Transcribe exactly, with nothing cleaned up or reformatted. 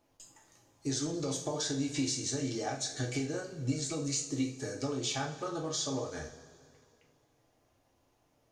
És un dels pocs edificis aïllats que queden dins del districte de l'Eixample de Barcelona.